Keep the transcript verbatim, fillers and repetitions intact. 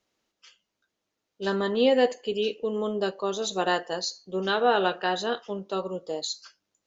La mania d'adquirir un munt de coses barates donava a la casa un to grotesc.